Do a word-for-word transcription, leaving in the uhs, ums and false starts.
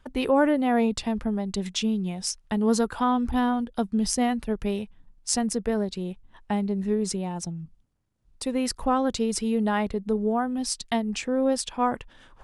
the ordinary temperament of genius, and was a compound of misanthropy, sensibility, and enthusiasm. To these qualities he united the warmest and truest heart